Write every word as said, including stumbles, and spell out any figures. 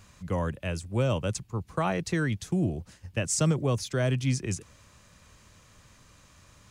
Guard as well. That's a proprietary tool that Summit Wealth Strategies is